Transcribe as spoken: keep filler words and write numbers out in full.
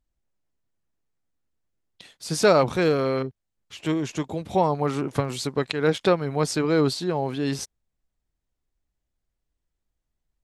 C'est ça, après, euh, je te, je te comprends, hein, moi, je, enfin, je sais pas quel âge t'as, mais moi, c'est vrai aussi, en vieillissant.